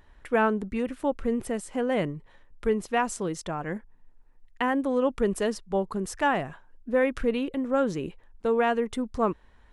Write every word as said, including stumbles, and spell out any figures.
around the beautiful Princess Helene, Prince Vasily's daughter, and the little Princess Bolkonskaya, very pretty and rosy, though rather too plump.